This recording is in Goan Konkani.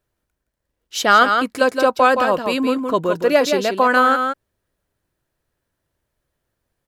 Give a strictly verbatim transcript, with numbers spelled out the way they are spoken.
श्याम इतलो चपळ धांवपी म्हूण खबर तरी आशिल्लें कोणाक?